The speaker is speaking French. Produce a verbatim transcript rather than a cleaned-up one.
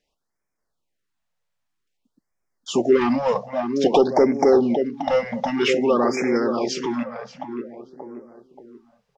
Chocolat noir, c'est comme, comme, comme, comme, comme, comme les chocolats raffinés, comme,